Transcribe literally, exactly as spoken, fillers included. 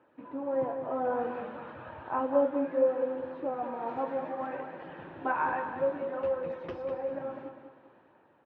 doing um I will be doing this from my hoverboard, but I really don't want to chill right now.